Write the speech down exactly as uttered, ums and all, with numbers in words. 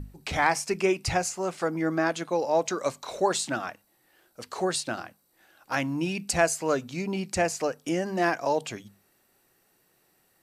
castigate Tesla from your magical altar? Of course not. Of course not. I need Tesla. You need Tesla in that altar.